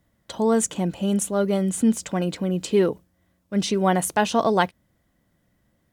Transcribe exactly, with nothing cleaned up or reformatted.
Tola's campaign slogan since twenty twenty-two, when she won a special election